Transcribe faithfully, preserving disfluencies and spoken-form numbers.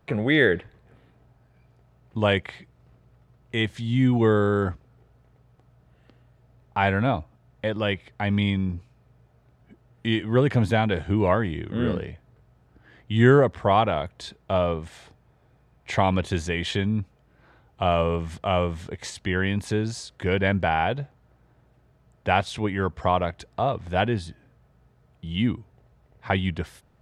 fucking weird. Like, if you were, I don't know. It like, I mean, it really comes down to who are you, really? Mm. You're a product of traumatization, of of experiences, good and bad. That's what you're a product of. That is you, how you def-